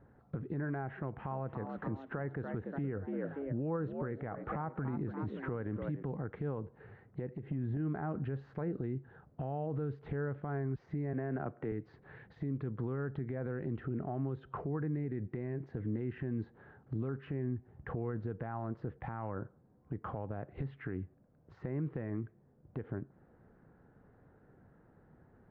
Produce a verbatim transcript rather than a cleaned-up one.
of international politics can strike us with fear. Wars break out, property is destroyed, and people are killed. Yet if you zoom out just slightly, all those terrifying C N N updates seem to blur together into an almost coordinated dance of nations lurching towards a balance of power. We call that history. Same thing, different.